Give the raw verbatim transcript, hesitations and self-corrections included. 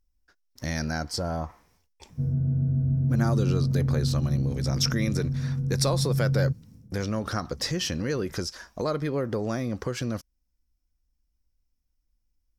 And that's, uh, but now there's just, they play so many movies on screens. And it's also the fact that there's no competition, really, because a lot of people are delaying and pushing their